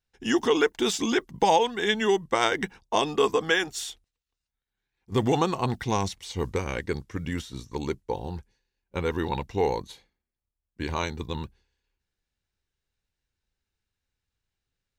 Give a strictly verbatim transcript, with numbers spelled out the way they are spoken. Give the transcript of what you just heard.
Eucalyptus lip balm in your bag under the mints." The woman unclasps her bag and produces the lip balm, and everyone applauds. Behind them,